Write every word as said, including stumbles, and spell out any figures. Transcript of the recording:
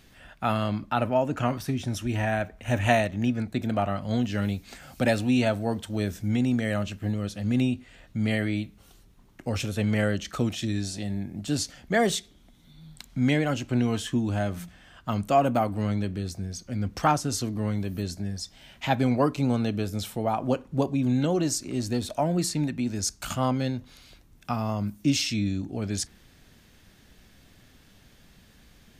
Um, out of all the conversations we have, have had, and even thinking about our own journey, but as we have worked with many married entrepreneurs and many married, or should I say marriage coaches, and just marriage, married entrepreneurs who have um, thought about growing their business, in the process of growing their business, have been working on their business for a while, what, what we've noticed is there's always seemed to be this common um, issue or this